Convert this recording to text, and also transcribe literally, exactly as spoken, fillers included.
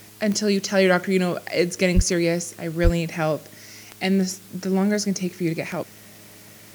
until you tell your doctor, you know, it's getting serious. I really need help. And this, the longer it's going to take for you to get help.